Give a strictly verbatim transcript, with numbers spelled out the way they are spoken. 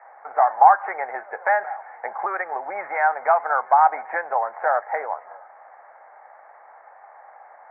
are marching in his defense, including Louisiana Governor Bobby Jindal and Sarah Palin.